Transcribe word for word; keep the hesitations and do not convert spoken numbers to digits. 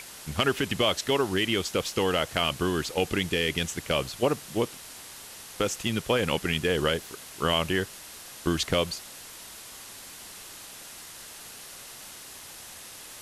one hundred fifty bucks. Go to radio stuff store dot com. Brewers opening day against the Cubs. What a what best team to play on opening day, right? For, around here, Brewers Cubs.